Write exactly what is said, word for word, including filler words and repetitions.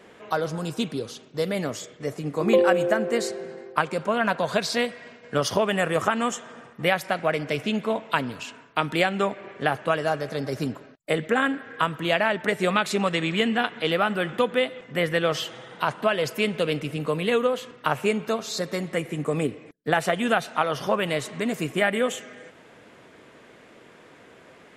a los municipios de menos de cinco mil habitantes al que podrán acogerse los jóvenes riojanos de hasta cuarenta y cinco años, ampliando la actual edad de treinta y cinco. El plan ampliará el precio máximo de vivienda, elevando el tope desde los actuales ciento veinticinco mil euros a ciento setenta y cinco mil. Las ayudas a los jóvenes beneficiarios